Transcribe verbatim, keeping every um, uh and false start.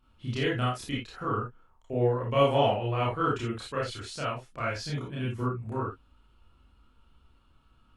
He dared not speak to her, or, above all, allow her to express herself by a single inadvertent word.